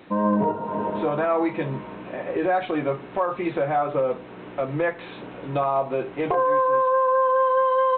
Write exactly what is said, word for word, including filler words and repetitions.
So now we can, it actually, the Farfisa has a, a mix knob that introduces